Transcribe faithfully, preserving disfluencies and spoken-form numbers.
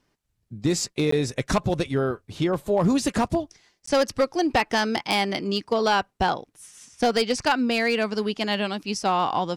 This is a couple that you're here for. Who's the couple? So it's Brooklyn Beckham and Nicola Beltz. So they just got married over the weekend. I don't know if you saw all the